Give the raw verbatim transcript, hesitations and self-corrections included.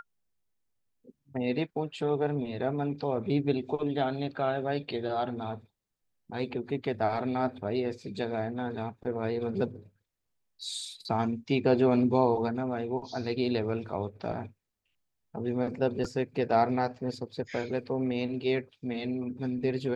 मेरी पूछो अगर मेरा मन तो अभी बिल्कुल जानने का है भाई, केदारनाथ। भाई क्योंकि केदारनाथ भाई ऐसी जगह है ना जहाँ पे भाई मतलब शांति का जो अनुभव होगा ना भाई वो अलग ही लेवल का होता है। अभी मतलब जैसे केदारनाथ में सबसे पहले तो मेन गेट, मेन मंदिर जो